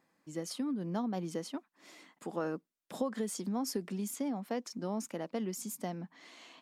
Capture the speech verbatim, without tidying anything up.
de normalisation pour euh, progressivement se glisser en fait dans ce qu'elle appelle le système.